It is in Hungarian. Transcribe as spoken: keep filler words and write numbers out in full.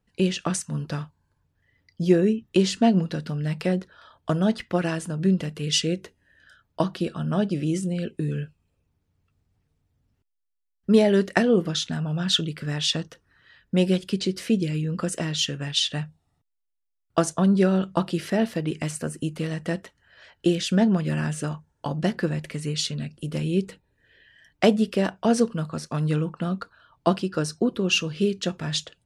és azt mondta, jöjj, és megmutatom neked a nagy parázna büntetését, aki a nagy víznél ül. Mielőtt elolvasnám a második verset, még egy kicsit figyeljünk az első versre. Az angyal, aki felfedi ezt az ítéletet, és megmagyarázza a bekövetkezésének idejét, egyike azoknak az angyaloknak, akik az utolsó hét csapást